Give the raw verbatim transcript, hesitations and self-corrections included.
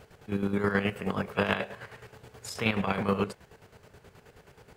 food or anything like that. Standby mode.